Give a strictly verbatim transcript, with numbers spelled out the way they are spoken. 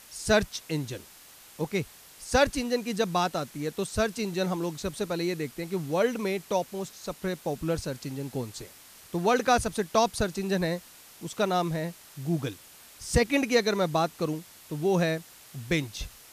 Search engine. Okay, search engine की जब बात आती है तो सर्च इंजन हम लोग सबसे पहले ये देखते हैं कि वर्ल्ड में टॉप मोस्ट सबसे पॉपुलर सर्च इंजन कौन से हैं। तो वर्ल्ड का सबसे टॉप सर्च इंजन है, उसका नाम है गूगल। सेकंड की अगर मैं बात करूं तो वो है बिंज।